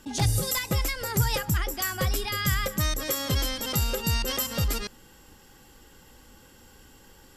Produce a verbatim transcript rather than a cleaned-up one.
ਯਸੂ ਦਾ ਜਨਮ ਹੋਇਆ ਭਾਗਾਂ ਵਾਲੀ ਰਾਤ।